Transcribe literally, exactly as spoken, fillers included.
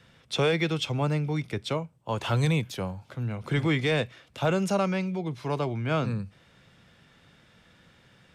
저에게도 저만의 행복이 있겠죠? 어 당연히 있죠. 그럼요. 그리고 이게 다른 사람의 행복을 불어다 보면 음.